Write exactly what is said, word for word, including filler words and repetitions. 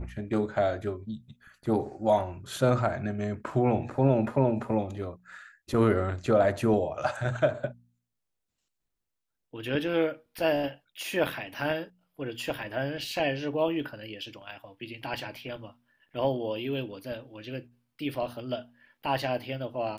全丢开了，就一就往深海那边扑棱扑棱扑棱扑棱，就就有人就来救我了。我觉得就是在去海滩或者去海滩晒日光浴，可能也是种爱好，毕竟大夏天嘛。然后我因为我在我这个地方很冷，大夏天的话，